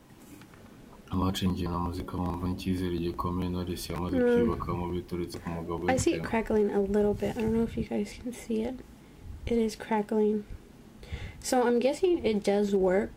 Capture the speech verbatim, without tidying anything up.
Abacengewe na muzika bumva icyizere gikomeye Knowless yamaze kwiyubakamo biturutse ku mugabo we. I see it crackling a little bit. I don't know if you guys can see it. It is crackling. So I'm guessing it does work